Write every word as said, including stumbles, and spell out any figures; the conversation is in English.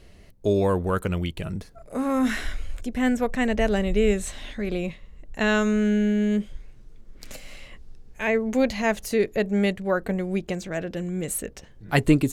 or work on a weekend? Oh, depends what kind of deadline it is, really. Um, I would have to admit work on the weekends rather than miss it. I think it's